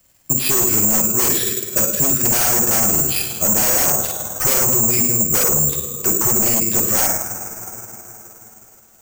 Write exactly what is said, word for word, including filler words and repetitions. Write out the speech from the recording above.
Children at risk of tooth enamel damage and adults prone to weakened bones that could lead to fracture.